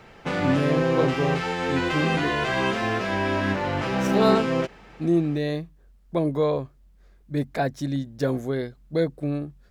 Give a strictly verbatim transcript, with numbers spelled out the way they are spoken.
Sran ni nne kpongho be kachili janvuɛ kpɛkun